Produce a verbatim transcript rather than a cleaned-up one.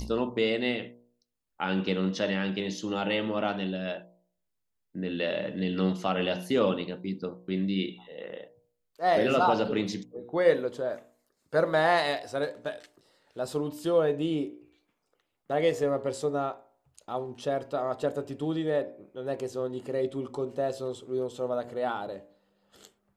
vestono bene, anche non c'è neanche nessuna remora nel, nel, nel non fare le azioni, capito? Quindi eh, eh, quella esatto, è la cosa principale. Quello, cioè, per me è, sarebbe, la soluzione di, non è che se una persona ha un certo, una certa attitudine, non è che se non gli crei tu il contesto lui non se lo vada a creare.